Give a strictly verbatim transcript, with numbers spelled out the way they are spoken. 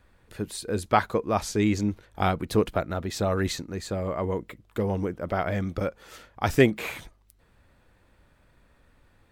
as backup last season. Uh, we talked about Naby Sarr recently, so I won't go on with about him. But I think